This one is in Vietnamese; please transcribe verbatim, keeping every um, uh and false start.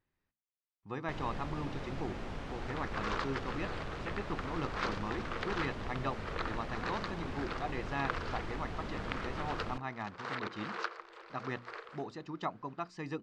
Với vai trò tham mưu cho Chính phủ, Bộ Kế hoạch và Đầu tư cho biết sẽ tiếp tục nỗ lực đổi mới, quyết liệt, hành động để hoàn thành tốt các nhiệm vụ đã đề ra tại kế hoạch phát triển kinh tế xã hội năm hai nghìn không trăm mười chín. Đặc biệt, Bộ sẽ chú trọng công tác xây dựng,